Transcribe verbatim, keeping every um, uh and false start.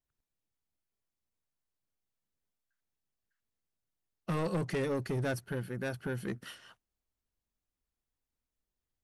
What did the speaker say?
Oh, okay, okay. That's perfect. That's perfect.